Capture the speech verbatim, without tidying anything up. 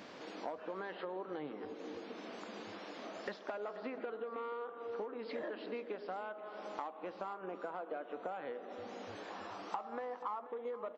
और तुम्हें शऊर नहीं है। इसका लफ्जी तर्जुमा थोड़ी सी तशरीह के साथ आपके सामने कहा जा चुका है। अब मैं आपको ये बता